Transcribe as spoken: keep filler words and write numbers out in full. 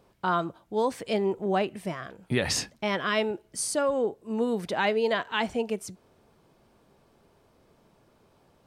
um, Wolf in White Van. Yes. And I'm so moved. I mean, I, I think it's